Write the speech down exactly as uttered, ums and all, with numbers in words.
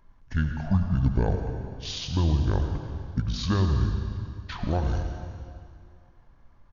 came creeping about, smelling out, examining, trying.